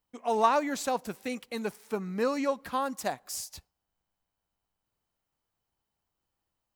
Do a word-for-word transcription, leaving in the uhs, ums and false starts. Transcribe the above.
You allow yourself to think in the familial context.